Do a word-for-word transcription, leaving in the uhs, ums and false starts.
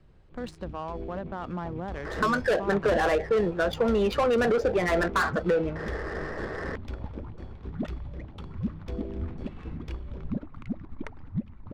First of all, what about my letter to มันเกิดมันเกิดอะไรขึ้นแล้วช่วงนี้ช่วงนี้มันรู้สึกยังไงมันต่างจากเดิมยังไง